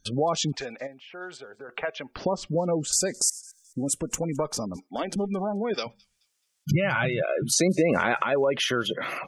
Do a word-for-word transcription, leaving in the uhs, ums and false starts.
Washington and Scherzer, they're catching plus one oh six. You want to put twenty bucks on them. Line's moving the wrong way, though. Yeah, I, uh, same thing. I, I like Scherzer.